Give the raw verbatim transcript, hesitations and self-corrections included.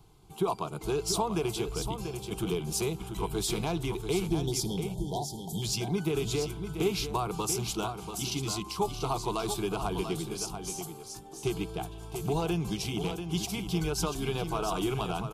Ütü aparatı son derece pratik. Ütülerinizi profesyonel bir el dövmesinin yanında yüz yirmi derece beş bar basınçla işinizi çok daha kolay sürede halledebilirsiniz. Tebrikler. Buharın gücüyle hiçbir kimyasal ürüne para ayırmadan